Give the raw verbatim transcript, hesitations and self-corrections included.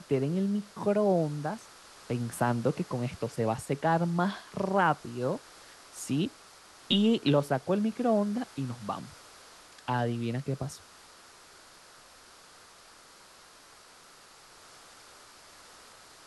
meter en el microondas pensando que con esto se va a secar más rápido, ¿sí? Y lo sacó el microondas y nos vamos. Adivina qué pasó.